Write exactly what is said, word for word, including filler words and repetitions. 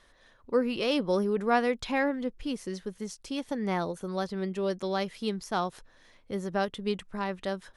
Were he able, he would rather tear him to pieces with his teeth and nails than let him enjoy the life he himself is about to be deprived of.